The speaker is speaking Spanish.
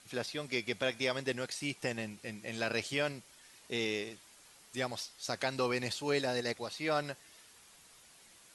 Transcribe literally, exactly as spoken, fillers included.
inflación que, que prácticamente no existen en, en, en la región, eh, digamos, sacando Venezuela de la ecuación.